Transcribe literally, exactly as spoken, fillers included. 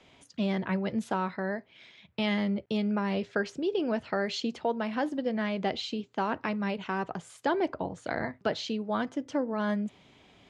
And I went and saw her. And in my first meeting with her, she told my husband and I that she thought I might have a stomach ulcer, but she wanted to run